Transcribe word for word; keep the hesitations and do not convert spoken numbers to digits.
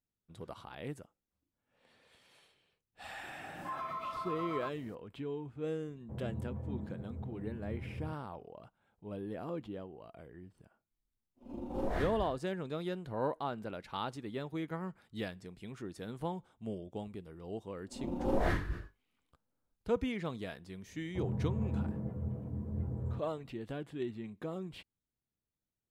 做的孩子。虽然有纠纷，但他不可能雇人来杀我。我了解我儿子。刘老先生将烟头按在了茶几的烟灰缸，眼睛平视前方，目光变得柔和而清澈。他闭上眼睛，须臾又睁开。况且他最近刚起